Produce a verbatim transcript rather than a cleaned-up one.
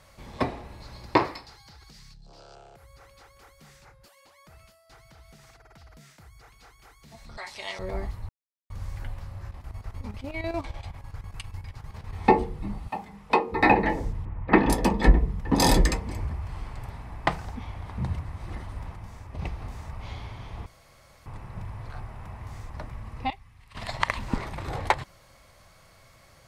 Cracking everywhere. Thank you.